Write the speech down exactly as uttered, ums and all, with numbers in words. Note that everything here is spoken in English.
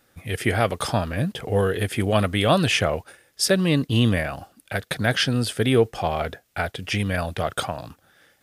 If you have a comment or if you want to be on the show, send me an email at connectionsvideopod at gmail dot com.